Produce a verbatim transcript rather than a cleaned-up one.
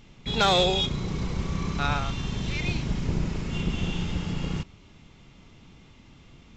No. Ah.